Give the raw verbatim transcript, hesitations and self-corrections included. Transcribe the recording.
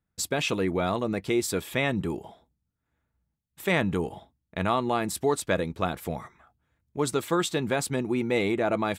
especially well in the case of FanDuel. FanDuel, an online sports betting platform, was the first investment we made out of my